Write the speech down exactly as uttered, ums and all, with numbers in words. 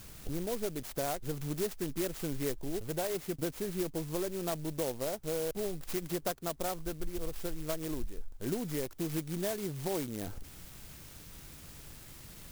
Nie może być tak, że w dwudziestym pierwszym wieku wydaje się decyzję o pozwoleniu na budowę w punkcie, gdzie tak naprawdę byli rozstrzeliwani ludzie. Ludzie, którzy ginęli w wojnie,